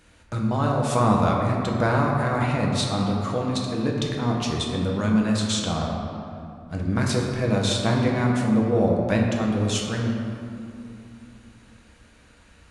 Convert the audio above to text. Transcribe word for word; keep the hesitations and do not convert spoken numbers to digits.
A mile farther we had to bow our heads under corniced elliptic arches in the Romanesque style, and massive pillars standing out from the wall bent under the spring.